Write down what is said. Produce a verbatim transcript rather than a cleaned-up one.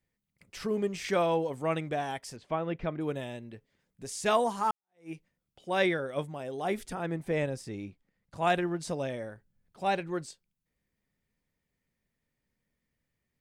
Truman Show of running backs has finally come to an end. The sell-high player of my lifetime in fantasy, Clyde Edwards-Helaire. Clyde Edwards...